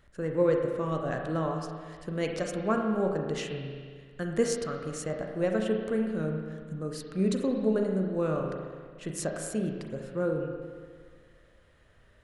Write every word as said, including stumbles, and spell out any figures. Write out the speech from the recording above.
So they worried the father at last to make just one more condition, and this time he said that whoever should bring home the most beautiful woman in the world should succeed to the throne.